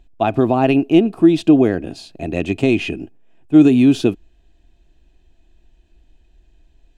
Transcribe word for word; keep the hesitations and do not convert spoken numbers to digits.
by providing increased awareness and education through the use of